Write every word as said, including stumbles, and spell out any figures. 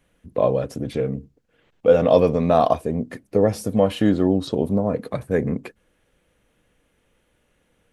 that I wear to the gym. But then other than that, I think the rest of my shoes are all sort of Nike, I think.